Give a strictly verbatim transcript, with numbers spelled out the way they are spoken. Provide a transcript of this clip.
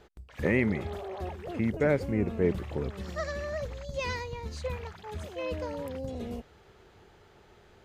Amy, can you pass me the paper clips?